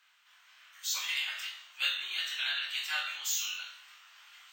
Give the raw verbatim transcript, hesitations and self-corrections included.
صحيحة مبنية على الكتاب والسنة.